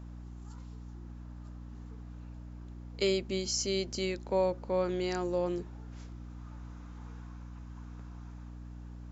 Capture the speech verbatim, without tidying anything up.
эй би си ди кокомелон